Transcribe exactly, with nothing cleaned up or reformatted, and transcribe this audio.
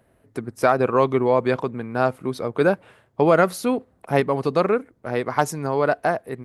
بتساعد الراجل وهو بياخد منها فلوس او كده، هو نفسه هيبقى متضرر، هيبقى حاسس ان هو لأ،